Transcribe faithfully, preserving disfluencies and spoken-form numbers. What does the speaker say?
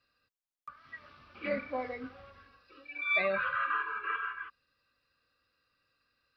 You're recording. Fail.